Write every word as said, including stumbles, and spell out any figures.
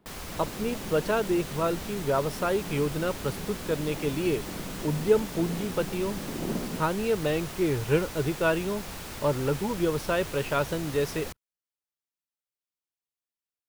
अपनी त्वचा देखभाल की व्यावसायिक योजना प्रस्तुत करने के लिए उद्यम पूंजीपतियों, स्थानीय बैंक के ऋण अधिकारियों और लघु व्यवसाय प्रशासन जैसे